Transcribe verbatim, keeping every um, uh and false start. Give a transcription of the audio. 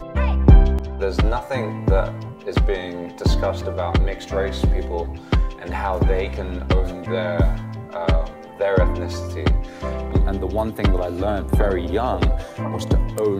There's nothing that is being discussed about mixed race people and how they can own their, uh, their ethnicity. And the one thing that I learned very young was to own